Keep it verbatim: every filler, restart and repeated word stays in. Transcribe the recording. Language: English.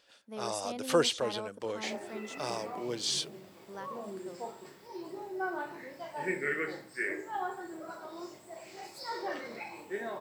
Uh, the first President Bush uh, was